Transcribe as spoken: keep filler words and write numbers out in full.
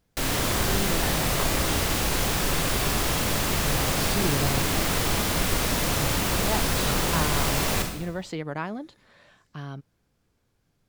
Um, University of Rhode Island. Um,